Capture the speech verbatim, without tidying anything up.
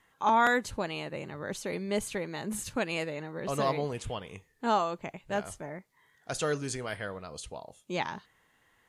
our twentieth anniversary, Mystery Men's twentieth anniversary. Oh, no, I'm only twenty. Oh, okay. That's yeah. fair. I started losing my hair when I was twelve. Yeah.